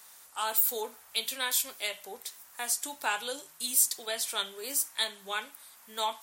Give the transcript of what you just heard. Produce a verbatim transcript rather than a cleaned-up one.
R Ford International Airport has two parallel east-west runways and one north